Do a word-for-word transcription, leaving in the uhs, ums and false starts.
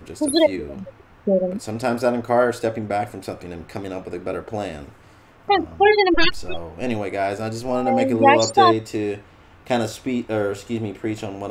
just a few. But sometimes that requires stepping back from something and coming up with a better plan. Um, so anyway, guys, I just wanted to make a little update to kind of speak, or excuse me, preach on what